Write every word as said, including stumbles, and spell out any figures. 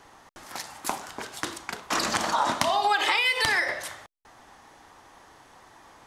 Oh, een hander!